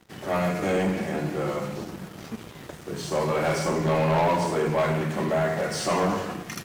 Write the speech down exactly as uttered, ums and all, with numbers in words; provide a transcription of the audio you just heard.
kind of thing, and uh, they saw that I had something going on, so they invited me to come back that summer.